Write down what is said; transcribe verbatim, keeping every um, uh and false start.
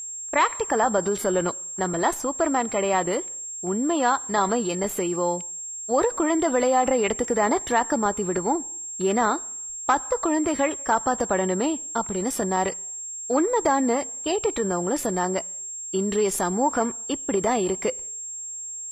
பிராக்டிக்கலா பதில் சொல்லணும். நம்மளா சூப்பர்மேன் கிடையாது. உண்மையா நாம என்ன செய்வோம்? ஒரு குழந்தை விளையாடுற இடத்துக்கு தானே ட்ராக்க மாத்தி விடுவோம். ஏன்னா பத்து குழந்தைகள் காப்பாத்தப்படணுமே அப்படின்னு சொன்னாரு. உண்மைதான்னு கேட்டுட்டு இருந்தவங்களும் சொன்னாங்க. இன்றைய சமூகம் இப்படிதான் இருக்கு.